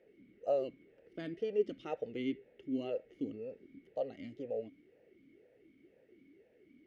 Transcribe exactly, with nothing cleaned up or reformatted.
เออแฟนพี่นี่จะพาผมไปทัวร์สวนตอนไหนกี่โมง